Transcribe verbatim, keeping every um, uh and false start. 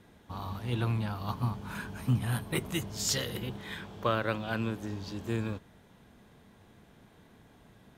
Ah, ilong niya, oo. Nangyari din siya, eh. Parang ano din siya dun, oh.